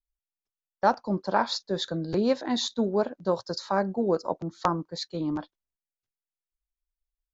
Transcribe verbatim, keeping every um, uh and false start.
Dat kontrast tusken leaf en stoer docht it faak goed op in famkeskeamer.